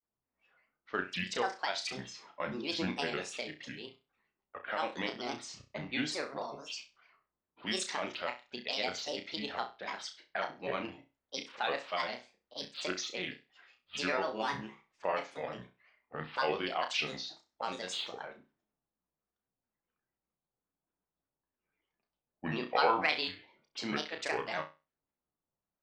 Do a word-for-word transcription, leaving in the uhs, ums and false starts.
For detailed questions on using ASAP, account maintenance, and user roles, please contact the ASAP Help Desk at one eight five five, eight six eight, zero one five one and follow the options on this slide. When you are ready to make a drawdown,